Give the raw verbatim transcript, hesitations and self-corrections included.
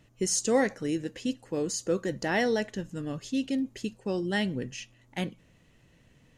Historically, the Pequot spoke a dialect of the Mohegan Pequot language, and